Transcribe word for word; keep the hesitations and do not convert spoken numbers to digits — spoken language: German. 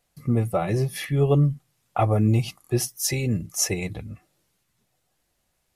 Beweise führen, aber nicht bis zehn zählen.